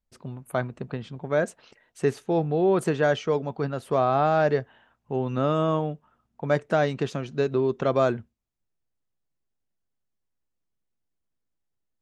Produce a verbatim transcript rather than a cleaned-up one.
como faz muito tempo que a gente não conversa. Você se formou, você já achou alguma coisa na sua área ou não? Como é que tá aí em questão de- do trabalho?